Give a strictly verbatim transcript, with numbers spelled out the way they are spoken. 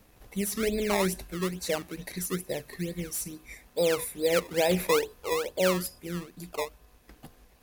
This minimized bullet jump increases the accuracy of rifle, or else being equal.